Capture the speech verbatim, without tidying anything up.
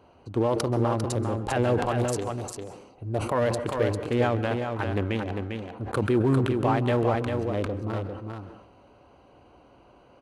who dwelt on the mountain of Peloponnese, in the forest between Cleona and Nemea, and could be wounded by no weapon made of man.